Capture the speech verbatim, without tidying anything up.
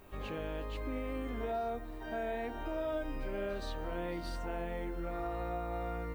Church below, a wondrous race they run.